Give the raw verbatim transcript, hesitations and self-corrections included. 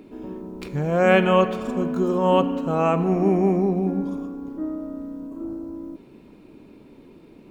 qu'est notre grand amour.